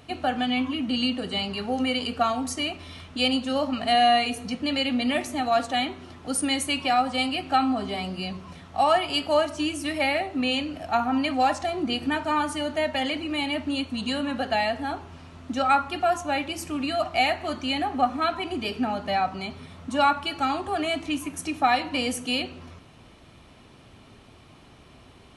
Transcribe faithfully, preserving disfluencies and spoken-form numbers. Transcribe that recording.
Permanently delete हो जाएंगे, वो मेरे अकाउंट से, यानी जो इस जितने मेरे मिनट्स हैं वॉच टाइम उसमें से क्या हो जाएंगे, कम हो जाएंगे। और एक और चीज़ जो है मेन, हमने वॉच टाइम देखना कहाँ से होता है, पहले भी मैंने अपनी एक वीडियो में बताया था। जो आपके पास वाई टी स्टूडियो ऐप होती है ना, वहाँ पे नहीं देखना होता है आपने। जो आपके अकाउंट होने हैं थ्री सिक्सटी फाइव डेज के,